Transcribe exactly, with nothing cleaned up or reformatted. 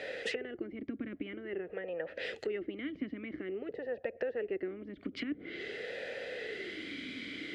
al concierto para piano de Rachmaninoff, cuyo final se asemeja en muchos aspectos al que acabamos de escuchar.